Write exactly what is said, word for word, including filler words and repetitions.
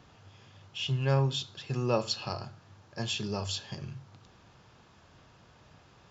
She knows he loves her, and she loves him.